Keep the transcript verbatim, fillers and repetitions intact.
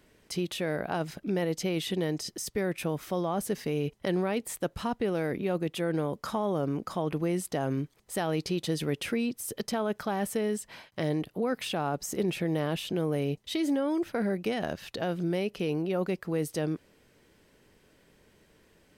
teacher of meditation and spiritual philosophy, and writes the popular yoga journal column called Wisdom. Sally teaches retreats, teleclasses, and workshops internationally. She's known for her gift of making yogic wisdom